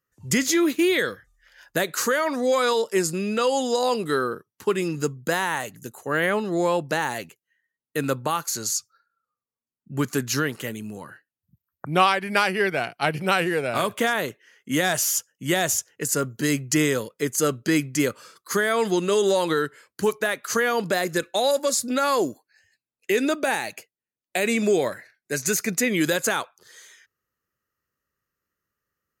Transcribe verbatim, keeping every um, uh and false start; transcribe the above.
Did you hear that Crown Royal is no longer putting the bag, the Crown Royal bag, in the boxes with the drink anymore? No, I did not hear that. I did not hear that. Okay. Yes. Yes. It's a big deal. It's a big deal. Crown will no longer put that Crown bag that all of us know in the bag anymore. That's discontinued. That's out.